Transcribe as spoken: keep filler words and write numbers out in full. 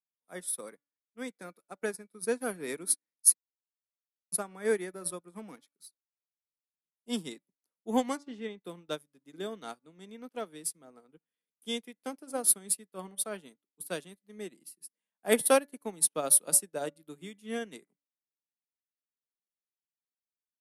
a história. No entanto, apresenta os exageros a maioria das obras românticas. Enredo. O romance gira em torno da vida de Leonardo, um menino travesso e malandro, que entre tantas ações se torna um sargento, o sargento de Mereces. A história tem como espaço a cidade do Rio de Janeiro.